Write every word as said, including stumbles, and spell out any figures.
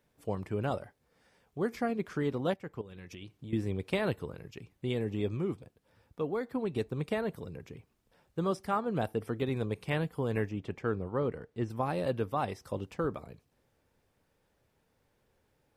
form to another. We're trying to create electrical energy using mechanical energy, the energy of movement. But where can we get the mechanical energy? The most common method for getting the mechanical energy to turn the rotor is via a device called a turbine.